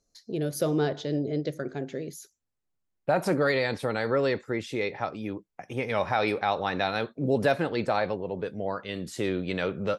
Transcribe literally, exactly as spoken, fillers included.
you know, so much in, in different countries. That's a great answer. And I really appreciate how you, you know, how you outlined that. And I will definitely dive a little bit more into, you know, the,